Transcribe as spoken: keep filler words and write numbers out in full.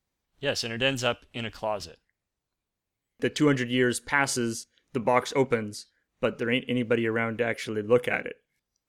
Yes, and it ends up in a closet. The two hundred years passes, the box opens, but there ain't anybody around to actually look at it.